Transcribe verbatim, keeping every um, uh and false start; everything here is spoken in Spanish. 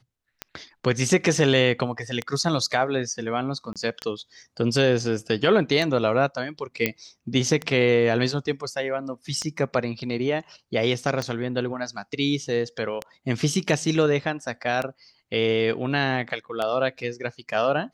Pues dice que se le, como que se le cruzan los cables, se le van los conceptos. Entonces, este, yo lo entiendo, la verdad, también porque dice que al mismo tiempo está llevando física para ingeniería y ahí está resolviendo algunas matrices, pero en física sí lo dejan sacar eh, una calculadora que es graficadora